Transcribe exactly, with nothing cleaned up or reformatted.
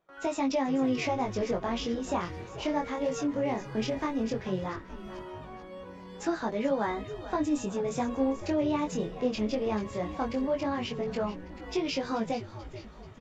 再像这样用力摔打九九八十一下，摔到他六亲不认，浑身发黏就可以了。搓好的肉丸放进洗净的香菇，周围压紧，变成这个样子，放中锅蒸二十分钟。这个时候再